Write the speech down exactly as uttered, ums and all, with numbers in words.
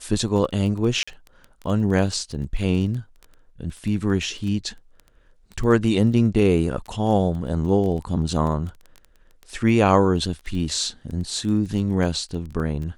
physical anguish, unrest and pain, and feverish heat. Toward the ending day, a calm and lull comes on, three hours of peace and soothing rest of brain.